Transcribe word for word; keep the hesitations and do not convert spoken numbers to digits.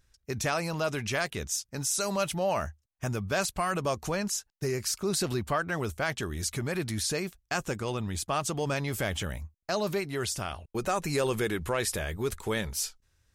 Italian leather jackets, and so much more. And the best part about Quince, they exclusively partner with factories committed to safe, ethical, and responsible manufacturing. Elevate your style without the elevated price tag with Quince.